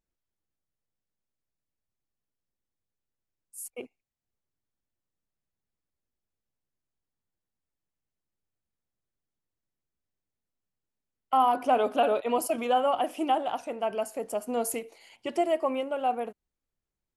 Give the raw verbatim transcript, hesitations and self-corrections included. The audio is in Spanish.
Sí. Ah, claro, claro, hemos olvidado al final agendar las fechas. No, sí, yo te recomiendo la verdad.